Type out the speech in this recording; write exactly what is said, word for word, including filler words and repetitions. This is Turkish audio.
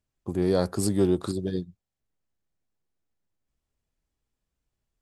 kılıyor. Yani kızı görüyor, kızı beğeniyor.